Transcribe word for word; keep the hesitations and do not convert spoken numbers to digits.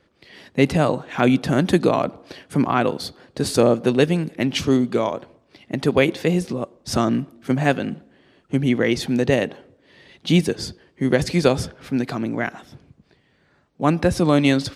They tell how you turned to God from idols to serve the living and true God, and to wait for his Son from heaven, whom he raised from the dead, Jesus, who rescues us from the coming wrath. First Thessalonians